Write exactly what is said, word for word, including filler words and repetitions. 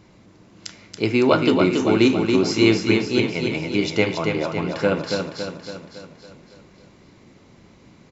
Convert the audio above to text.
If you want if you to want be to fully inclusive, bring in and engage them on their own terms.